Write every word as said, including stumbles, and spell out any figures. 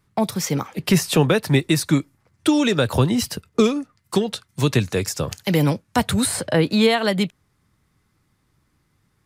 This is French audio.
entre ses mains. Question bête, mais est-ce que tous les macronistes, eux, comptent voter le texte ? Eh bien non, pas tous. Euh, hier, la députée